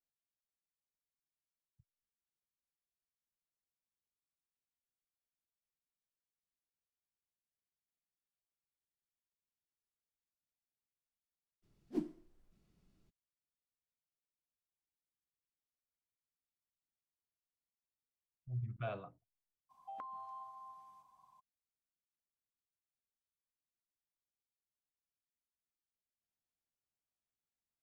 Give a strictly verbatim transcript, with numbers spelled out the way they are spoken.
我明白了。